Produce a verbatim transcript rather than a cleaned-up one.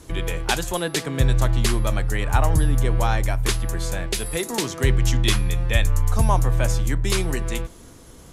today. I just wanted to come in and talk to you about my grade. I don't really get why I got fifty percent. The paper was great, but you didn't indent. Come on, professor, you're being ridiculous.